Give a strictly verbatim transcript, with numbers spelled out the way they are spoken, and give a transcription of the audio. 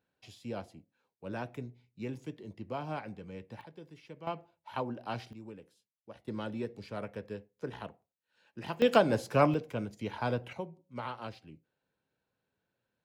السياسي، ولكن يلفت انتباهها عندما يتحدث الشباب حول آشلي ويلكس واحتمالية مشاركته في الحرب. الحقيقة أن سكارلت كانت في حالة حب مع آشلي،